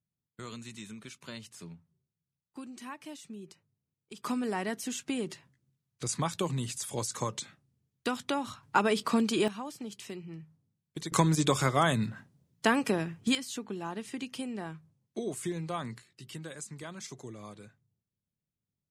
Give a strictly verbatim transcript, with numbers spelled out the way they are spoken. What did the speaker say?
Hören Sie diesem Gespräch zu. Guten Tag, Herr Schmid. Ich komme leider zu spät. Das macht doch nichts, Frau Scott. Doch, doch, aber ich konnte Ihr Haus nicht finden. Bitte kommen Sie doch herein. Danke, hier ist Schokolade für die Kinder. Oh, vielen Dank. Die Kinder essen gerne Schokolade.